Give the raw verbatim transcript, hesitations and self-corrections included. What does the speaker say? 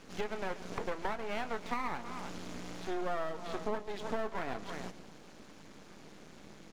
given their, their money and their time to uh, support these programs.